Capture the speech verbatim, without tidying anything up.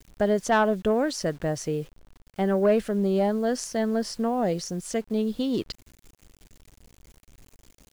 "But it's out of doors," said Bessie, "and away from the endless, endless noise and sickening heat."